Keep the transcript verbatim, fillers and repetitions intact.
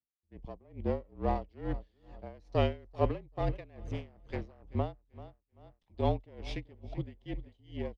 des problèmes de Roger. Euh, c'est un problème pan-canadien présentement. Donc, euh, je sais qu'il y a beaucoup d'équipes qui euh,